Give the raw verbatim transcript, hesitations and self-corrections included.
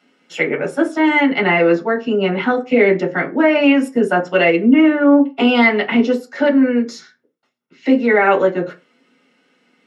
administrative assistant and I was working in healthcare in different ways because that's what I knew. And I just couldn't figure out like a